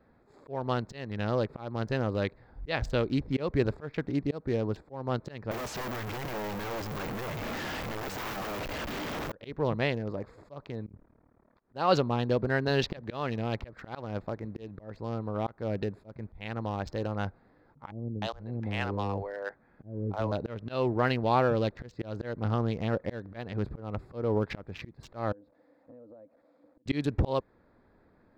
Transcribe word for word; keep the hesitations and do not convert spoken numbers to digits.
four months in, you know, like five months in, I was like, yeah, so Ethiopia, the first trip to Ethiopia was four months in, because I got sober in January, and that was in, like, May. You know, so, like, or April or May, and it was, like, fucking, that was a mind-opener, and then I just kept going, you know, I kept traveling. I fucking did Barcelona, Morocco, I did fucking Panama, I stayed on a island in, island in Panama where I was, there was no running water or electricity. I was there with my homie Eric Bennett, who was putting on a photo workshop to shoot the stars, and it was like, dudes would pull up